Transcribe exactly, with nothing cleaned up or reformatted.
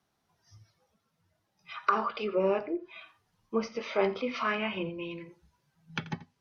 Auch die Worden musste Friendly Fire hinnehmen.